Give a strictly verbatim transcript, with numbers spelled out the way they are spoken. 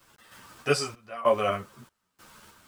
This is the DAO that I'm